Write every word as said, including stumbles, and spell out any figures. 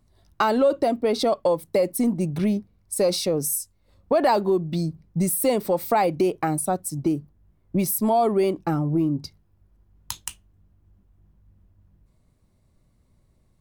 and low temperature of thirteen degree Celsius. Weather go be the same for Friday and Saturday with small rain and wind.